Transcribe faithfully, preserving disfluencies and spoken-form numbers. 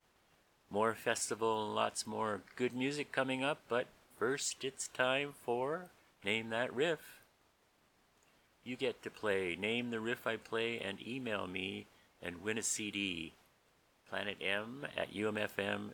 More festival and lots more good music coming up, but first it's time for Name That Riff. You get to play Name the Riff I Play and email me and win a C D. planet m at u m f m